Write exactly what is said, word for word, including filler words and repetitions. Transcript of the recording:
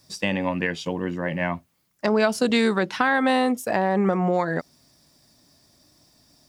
standing on their shoulders right now. And we also do retirements and memorial.